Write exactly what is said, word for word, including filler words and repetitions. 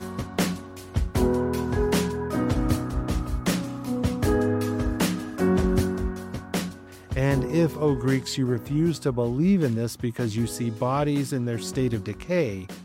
And if, O Greeks, you refuse to believe in this because you see bodies in their state of decay,